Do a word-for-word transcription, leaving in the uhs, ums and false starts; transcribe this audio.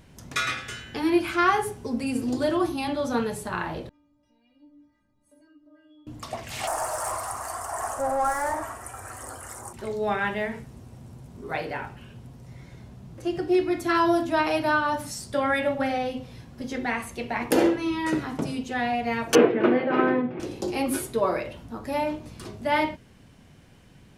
And then it has these little handles on the side. Pour the water right out. Take a paper towel, dry it off, store it away, put your basket back in there. After you dry it out, put your lid on and store it, okay? That